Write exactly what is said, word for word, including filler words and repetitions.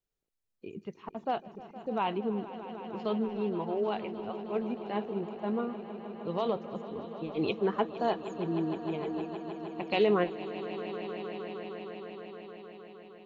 تتحسب تتحسب عليهم قصاد مين؟ ما هو الافكار دي بتاعت المجتمع غلط اصلا. يعني احنا حتى في ال... يعني هتكلم عن